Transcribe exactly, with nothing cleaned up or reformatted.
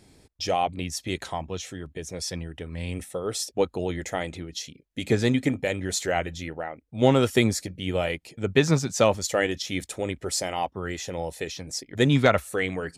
job needs to be accomplished for your business and your domain first, what goal you're trying to achieve, because then you can bend your strategy around. One of the things could be like the business itself is trying to achieve twenty percent operational efficiency. Then you've got a framework